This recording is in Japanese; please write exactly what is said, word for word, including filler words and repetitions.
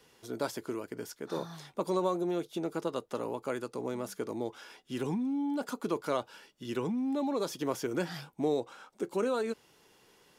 出してくるわけですけど、はい、まあ、この番組を聞きの方だったらお分かりだと思いますけども、いろんな角度からいろんなものを出してきますよね、はい、もうでこれは